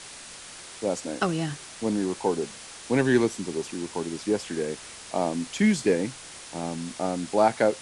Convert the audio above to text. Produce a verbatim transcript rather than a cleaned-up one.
last night. Oh, yeah. When we recorded. Whenever you listen to this, we recorded this yesterday. Um, Tuesday, um, on Blackout